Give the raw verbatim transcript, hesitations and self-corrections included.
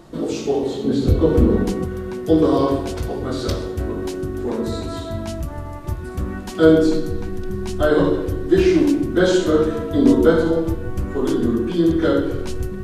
Of spot Mister Coppola on behalf of myself, for instance. And I wish you best luck in your battle for the European Cup